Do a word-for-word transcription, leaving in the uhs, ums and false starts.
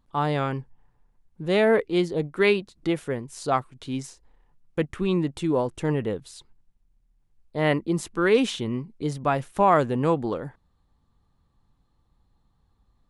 Ion: There is a great difference, Socrates, between the two alternatives, and inspiration is by far the nobler.